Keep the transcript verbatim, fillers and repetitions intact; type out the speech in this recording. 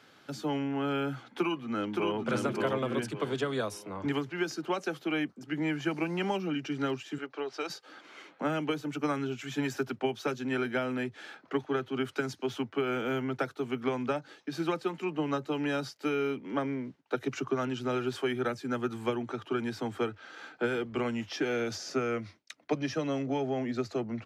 są e, trudne. trudne bo, Prezydent bo, Karol Nawrocki powiedział jasno. Niewątpliwie sytuacja, w której Zbigniew Ziobro nie może liczyć na uczciwy proces, e, bo jestem przekonany, że rzeczywiście niestety po obsadzie nielegalnej prokuratury w ten sposób e, tak to wygląda, jest sytuacją trudną. Natomiast e, mam takie przekonanie, że należy swoich racji nawet w warunkach, które nie są fair, e, bronić e, z podniesioną głową i zostałbym